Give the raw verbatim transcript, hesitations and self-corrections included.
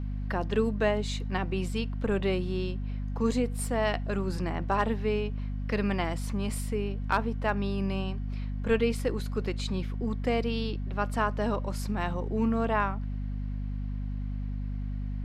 Kadrůbež nabízí k prodeji kuřice různé barvy, krmné směsi a vitamíny. Prodej se uskuteční v úterý dvacátého osmého února